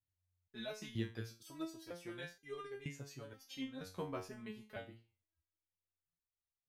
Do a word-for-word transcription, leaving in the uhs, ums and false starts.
Las siguientes son asociaciones y organizaciones chinas con base en Mexicali.